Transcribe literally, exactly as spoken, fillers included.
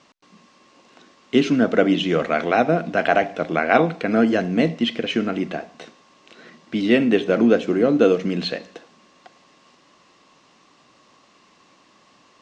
És una previsió reglada de caràcter legal que no hi admet discrecionalitat, vigent des de l'u de juliol de dos mil set.